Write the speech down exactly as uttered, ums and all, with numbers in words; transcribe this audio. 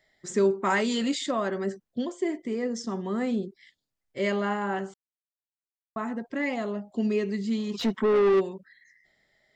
O seu pai, ele chora, mas com certeza sua mãe, ela guarda pra ela, com medo de, tipo,